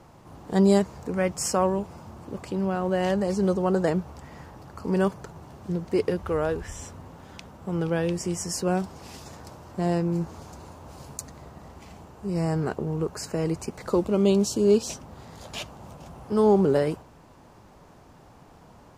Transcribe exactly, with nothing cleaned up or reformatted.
And yeah, the red sorrel looking well there. There's another one of them coming up, and a bit of growth on the roses as well. Um, yeah, and that all looks fairly typical, but I mean, see this? Normally